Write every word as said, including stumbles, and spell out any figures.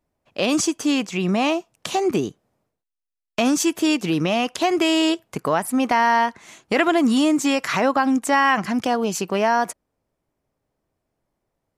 엔시티 드림의 캔디. 엔시티 드림의 캔디 듣고 왔습니다. 여러분은 이은지의 가요광장 함께하고 계시고요.